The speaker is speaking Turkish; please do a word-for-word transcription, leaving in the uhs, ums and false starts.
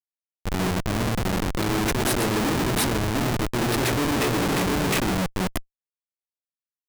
Çok sevindim, çok sevindim.